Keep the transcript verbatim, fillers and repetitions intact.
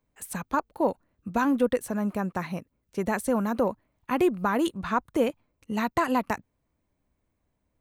ᱥᱟᱯᱟᱵ ᱠᱚ ᱵᱟᱝ ᱡᱚᱴᱮᱫ ᱥᱟᱱᱟᱧ ᱠᱟᱱ ᱛᱟᱦᱮᱸᱫ ᱪᱮᱫᱟᱜ ᱥᱮ ᱚᱱᱟ ᱫᱚ ᱟᱹᱰᱤ ᱵᱟᱹᱲᱤᱡ ᱵᱷᱟᱵᱽᱛᱮ ᱞᱟᱴᱟᱜ ᱞᱟᱴᱟᱜ ᱾